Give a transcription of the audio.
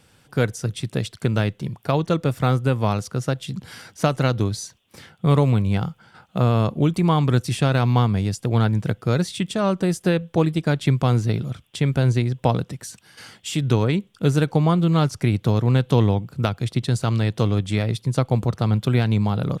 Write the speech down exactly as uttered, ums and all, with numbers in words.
cărți să citești când ai timp. Caută-l pe Franz de Waals, că s-a, s-a tradus în România. Uh, Ultima îmbrățișare a mamei este una dintre cărți și cealaltă este Politica cimpanzeilor, Chimpanzee Politics. Și doi, îți recomand un alt scriitor, un etolog, dacă știi ce înseamnă etologia, e știința comportamentului animalelor.